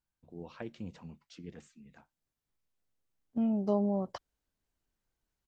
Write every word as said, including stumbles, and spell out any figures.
하이킹에 정을 붙이게 됐습니다. 음, 너무